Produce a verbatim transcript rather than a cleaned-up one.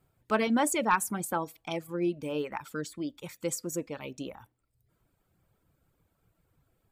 But I must have asked myself every day that first week if this was a good idea.